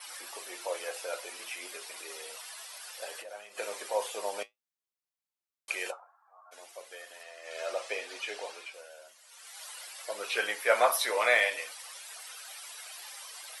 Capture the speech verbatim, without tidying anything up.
scoprì poi essere appendicite, quindi eh, chiaramente non ti possono mettere che la non fa bene all'appendice quando c'è quando c'è l'infiammazione.